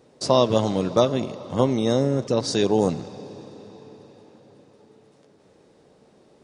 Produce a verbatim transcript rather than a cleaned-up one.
أصابهم البغي هم ينتصرون.